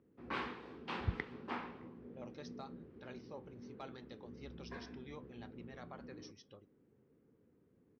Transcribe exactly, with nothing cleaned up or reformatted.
La orquesta realizó principalmente conciertos de estudio en la primera parte de su historia.